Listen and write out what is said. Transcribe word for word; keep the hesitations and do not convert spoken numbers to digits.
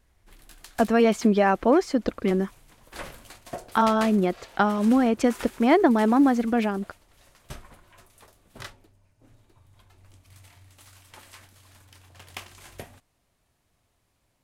А твоя семья полностью туркмены? А, нет. А, мой отец туркмен, а моя мама азербайджанка.